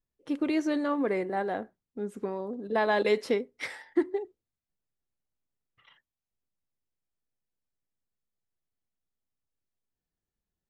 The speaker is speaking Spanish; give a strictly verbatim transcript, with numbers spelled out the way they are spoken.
Qué curioso el nombre, Lala. Es como Lala leche.